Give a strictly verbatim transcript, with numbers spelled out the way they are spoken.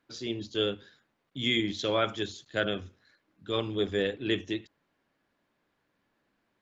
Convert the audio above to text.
seems to use, so I've just kind of gone with it, lived it.